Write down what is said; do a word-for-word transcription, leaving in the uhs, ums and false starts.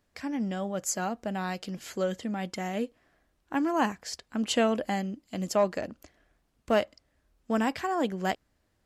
kind of know what's up and I can flow through my day, I'm relaxed, I'm chilled, and, and it's all good. But when I kind of like let